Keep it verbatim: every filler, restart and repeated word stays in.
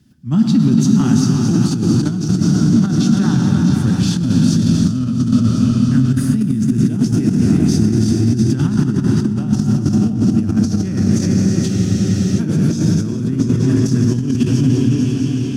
Much of its ice is also dusty, much darker than fresh snow seen on Earth. And the thing is, the dustier the ice is, the darker it is, and thus the warmer the ice gets. Perfect stability in its evolution.